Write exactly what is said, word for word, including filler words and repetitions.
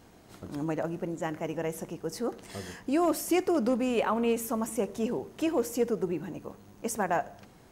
मैले अघि पनि जानकारी गराइसकेको छु। यो सेतो दुबी आउने समस्या के हो के हो सेतो दुबी भनेको यसबाट